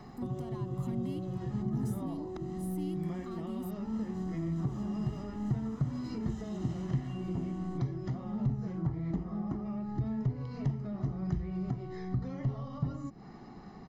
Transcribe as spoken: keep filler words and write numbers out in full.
उत्तराखंडी, मुस्लिम, सिख आदि